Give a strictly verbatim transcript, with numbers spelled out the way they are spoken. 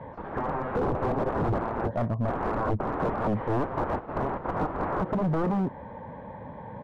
Einfach mal auf den Boden.